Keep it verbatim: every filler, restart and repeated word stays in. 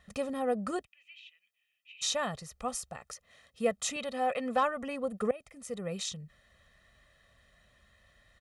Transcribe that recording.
had given her a good position. She shared his prospects. He had treated her invariably with great consideration.